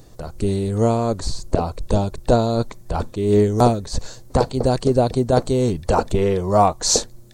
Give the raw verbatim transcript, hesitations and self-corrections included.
Ducky rugs, duck, duck, duck, ducky rugs, ducky, ducky, ducky, ducky, ducky rugs.